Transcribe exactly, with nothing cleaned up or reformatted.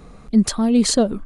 Entirely so.